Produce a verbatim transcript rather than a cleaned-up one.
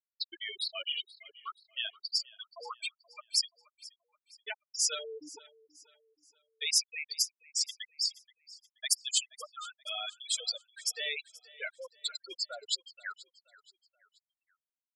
studio studios. Yeah. So, so, so, so basically, basically, exhibition and whatnot. Uh, he shows up the next day. Yeah. Good stuff.